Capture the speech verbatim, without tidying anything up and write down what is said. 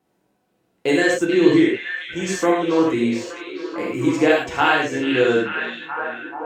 And that's the deal here. He's from the Northeast. He's got ties into